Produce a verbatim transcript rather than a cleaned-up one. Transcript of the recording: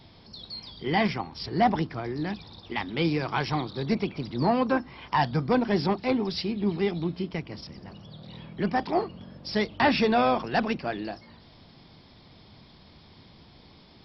L'agence La Bricole, la meilleure agence de détectives du monde, a de bonnes raisons, elle aussi, d'ouvrir boutique à Cassel. Le patron, c'est Agénor La Bricole.